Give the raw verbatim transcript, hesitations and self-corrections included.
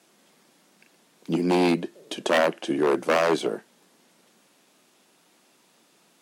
You need to talk to your advisor.